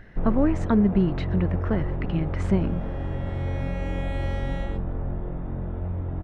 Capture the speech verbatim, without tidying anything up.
A voice on the beach under the cliff began to sing.